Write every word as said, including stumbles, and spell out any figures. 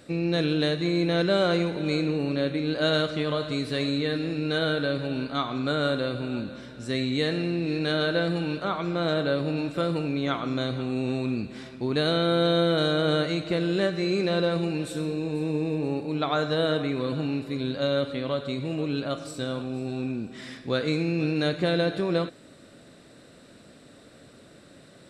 إن الذين لا يؤمنون بالآخرة زينا لهم أعمالهم زينا لهم أعمالهم فهم يعمهون أولئك الذين لهم سوء العذاب وهم في الآخرة هم الأخسرون وإنك لتلقى